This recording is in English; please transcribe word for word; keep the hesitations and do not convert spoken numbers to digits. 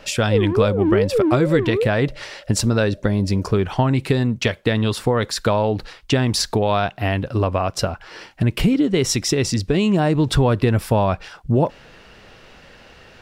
Australian and global brands for over a decade, and some of those brands include Heineken, Jack Daniels, Forex Gold, James Squire and Lavazza. And a key to their success is being able to identify what